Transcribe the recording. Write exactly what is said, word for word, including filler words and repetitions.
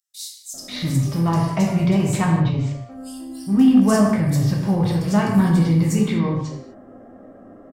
To life's everyday challenges. We welcome the support of like-minded individuals